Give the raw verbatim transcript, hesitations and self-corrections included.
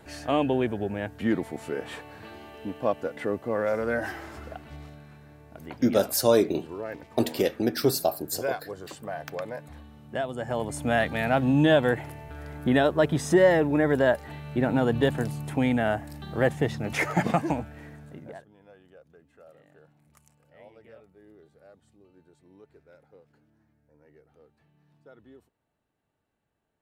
Unbelievable, man. Beautiful fish. You pop that trocar out of there. Überzeugen und kehrten mit Schusswaffen zurück. That was a smack, wasn't it? That was a hell of a smack, man. I've never, you know, like you said, whenever that, you don't know the difference between a redfish and a trout. You got it. You know you got big trout up here. All they got to do is absolutely just look at that hook, and they get hooked. Is that a beautiful?